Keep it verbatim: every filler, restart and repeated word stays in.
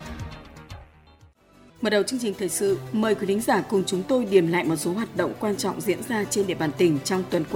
Mở đầu chương trình thời sự, mời quý thính giả cùng chúng tôi điểm lại một số hoạt động quan trọng diễn ra trên địa bàn tỉnh trong tuần qua.